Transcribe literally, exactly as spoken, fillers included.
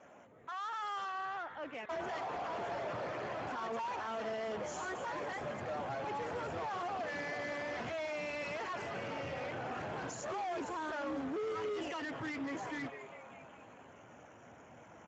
Ah! Okay. Power outage. Oh, so we just got a free mystery.